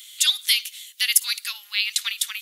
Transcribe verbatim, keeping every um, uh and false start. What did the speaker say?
Don't think that it's going to go away in twenty twenty.